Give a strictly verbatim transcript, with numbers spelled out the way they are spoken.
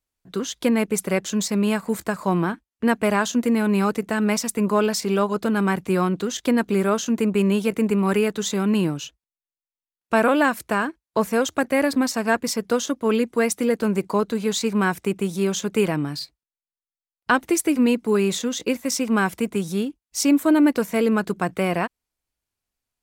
τους και να επιστρέψουν σε μία χούφτα χώμα, να περάσουν την αιωνιότητα μέσα στην κόλαση λόγω των αμαρτιών τους και να πληρώσουν την ποινή για την τιμωρία τους αιωνίως. Παρόλα αυτά, ο Θεός Πατέρας μας αγάπησε τόσο πολύ που έστειλε τον δικό του Γιο σίγμα αυτή τη γη ως σωτήρα μας. Από τη στιγμή που ο Ιησούς ήρθε σίγμα αυτή τη γη, σύμφωνα με το θέλημα του Πατέρα,